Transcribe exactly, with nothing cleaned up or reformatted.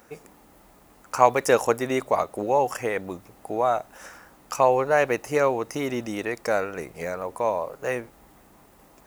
เขาไปเจอคนที่ดีกว่ากูว่าโอเคมึงกูว่าเขาได้ไปเที่ยวที่ดีๆด้วยกันอะไรเงี้ยแล้วก็ได้